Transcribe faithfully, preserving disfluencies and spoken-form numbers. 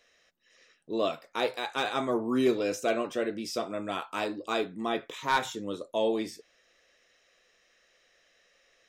Look, I, I, I'm a realist. I don't try to be something I'm not. I, I, my passion was always